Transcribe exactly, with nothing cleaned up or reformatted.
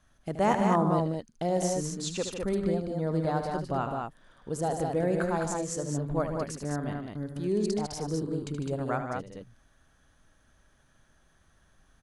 At that moment, Edison, stripped pretty nearly down to the buff, was at the very crisis of an important experiment and refused absolutely to be interrupted.